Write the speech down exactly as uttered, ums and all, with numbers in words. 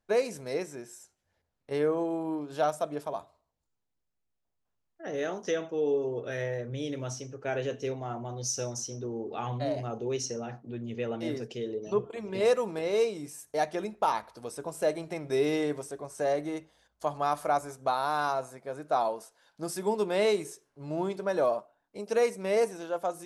três meses, eu já sabia falar. É, é um tempo é, mínimo, assim, para o cara já ter uma, uma noção, assim, do A um, É, a dois, sei lá, do nivelamento isso. aquele, né? No primeiro mês é aquele impacto. Você consegue entender, você consegue formar frases básicas e tal. No segundo mês, muito melhor. Em três meses eu já fazia